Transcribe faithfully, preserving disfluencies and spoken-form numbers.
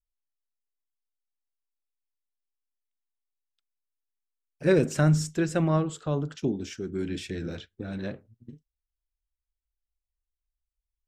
Evet, sen strese maruz kaldıkça oluşuyor böyle şeyler. Yani